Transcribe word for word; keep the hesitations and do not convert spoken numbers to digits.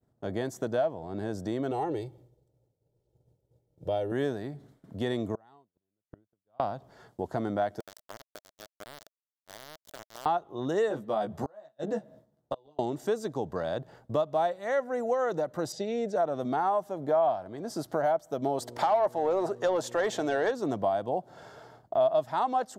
against the devil and his demon army by really getting grounded in the truth of God. Well, coming back to not live by bread alone, physical bread, but by every word that proceeds out of the mouth of God. I mean, this is perhaps the most powerful il- illustration there is in the Bible uh, of how much